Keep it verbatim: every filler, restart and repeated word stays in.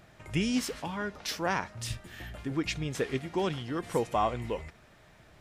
these are tracked, which means that if you go into your profile and look,